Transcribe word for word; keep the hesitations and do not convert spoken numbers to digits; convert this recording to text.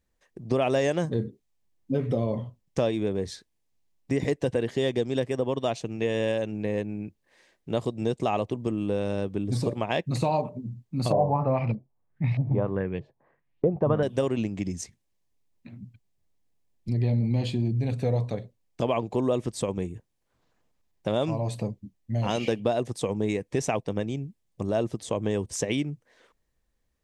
الدور عليا انا. اب- نبدأ اه. طيب يا باشا، دي حتة تاريخية جميلة كده برضه عشان ن... ن... ناخد نطلع على طول بال... نص- بالسكور معاك. نصعب نصعب اه، واحدة واحدة. يلا يا باشا. امتى بدأ يلا. الدوري الانجليزي؟ جامد ماشي، اديني اختيارات طيب. طبعا كله ألف وتسعمية. تمام. خلاص طب عندك ماشي. بقى ألف وتسعمية وتسعة وتمانين ولا ألف وتسعمية وتسعين